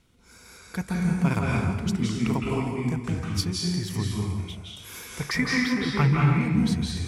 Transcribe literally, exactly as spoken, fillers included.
Κατάλαβα παραπάνω του στην Μητρόπολη τα πλήξε της Βολίνας. Ταξίδεψε επανειλημμένως